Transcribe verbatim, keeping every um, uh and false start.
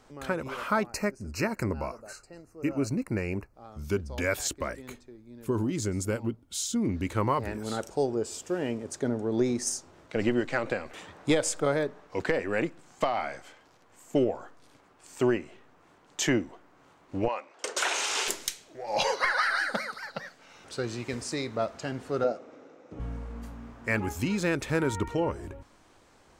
kind of high-tech jack-in-the-box. It was nicknamed the Death Spike, for reasons that would soon become obvious. And when I pull this string, it's going to release. Can I give you a countdown? Yes, go ahead. Okay, ready? Five, four, three, two, one. Whoa. So as you can see, about ten foot up. And with these antennas deployed,